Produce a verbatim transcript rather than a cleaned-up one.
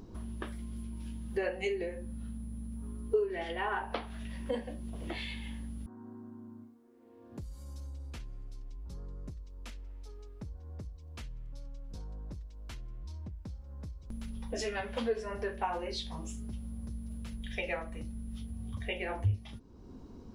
Donnez-le. Oh là là. J'ai même pas besoin de parler, je pense. Regardez. Regardez.